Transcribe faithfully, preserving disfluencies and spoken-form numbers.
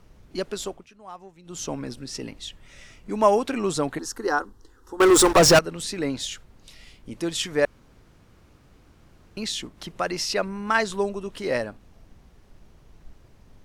E a pessoa continuava ouvindo o som mesmo em silêncio. E uma outra ilusão que eles criaram foi uma ilusão baseada no silêncio. Então eles tiveram um silêncio que parecia mais longo do que era.